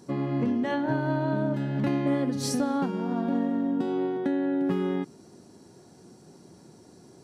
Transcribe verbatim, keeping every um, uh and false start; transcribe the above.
enough and it's time.